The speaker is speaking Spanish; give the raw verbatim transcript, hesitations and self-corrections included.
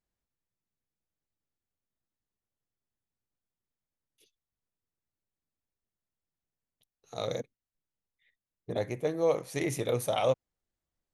A ver, mira, aquí tengo, sí, sí lo he usado.